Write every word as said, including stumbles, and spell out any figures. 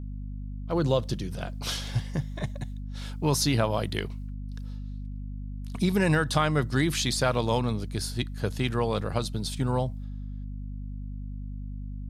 I would love to do that. We'll see how I do. Even in her time of grief, she sat alone in the cathedral at her husband's funeral.